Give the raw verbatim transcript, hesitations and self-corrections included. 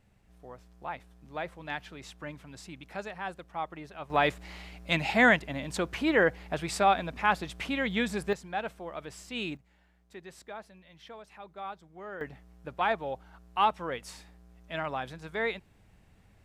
forth life. Life will naturally spring from the seed because it has the properties of life inherent in it. And so Peter, as we saw in the passage, Peter uses this metaphor of a seed to discuss and, and show us how God's word, the Bible, operates in our lives. And it's a very